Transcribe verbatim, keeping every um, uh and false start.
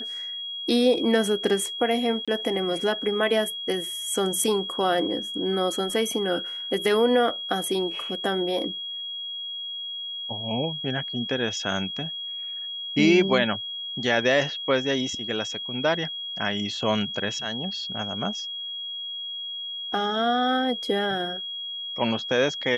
Y nosotros, por ejemplo, tenemos la primaria, es- son cinco años, no son seis, sino es de uno a cinco también. Oh, mira qué interesante. Y Y bueno, ya después de ahí sigue la secundaria. Ahí son tres años nada más. ah, ya. Con ustedes, ¿qué